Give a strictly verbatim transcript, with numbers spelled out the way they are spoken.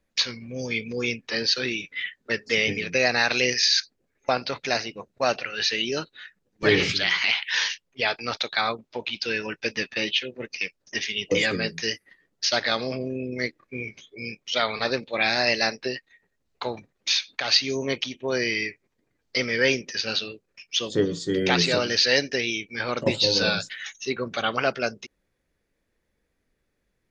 Son muy, muy intensos y pues de venir de Sí, ganarles cuántos clásicos, cuatro de seguidos, pues sí, o sea, sí, ya nos tocaba un poquito de golpes de pecho porque pues sí. definitivamente sacamos un, e- un- un- o sea, una temporada adelante con pf, casi un equipo de eme veinte, o sea, son, Sí, somos sí, casi son, adolescentes y mejor son dicho, o sea, jóvenes. si comparamos la plantilla